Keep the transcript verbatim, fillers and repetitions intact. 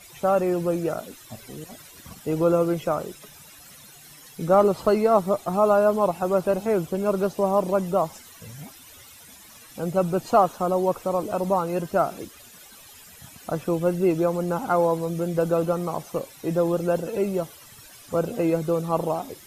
شاري وبياع يقول ابن شايب. قال الصياف هلا يا مرحبا ترحيب تنرقص وها الرقاص انت بتساسها لو اكثر العربان يرتاعي. اشوف الذيب يوم انه حوى من بندق القناص يدور للرعيه والرعيه دونها الراعي.